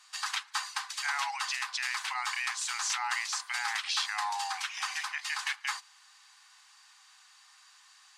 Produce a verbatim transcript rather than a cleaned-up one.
É o D J Fabrício Satisfaction.